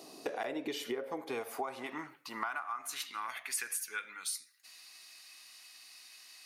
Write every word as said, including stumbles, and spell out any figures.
einige Schwerpunkte hervorheben, die meiner Ansicht nach gesetzt werden müssen.